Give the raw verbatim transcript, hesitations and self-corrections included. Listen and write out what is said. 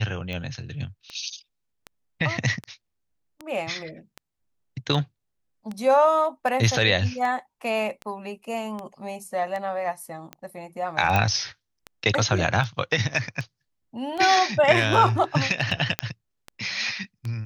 y reuniones saldrían. Oh, bien, bien. ¿Y tú? Yo Historial. preferiría que publiquen mi historial de navegación, definitivamente. Ah, s- ¿qué cosa hablarás? pues? No, pero... Ya. Mm,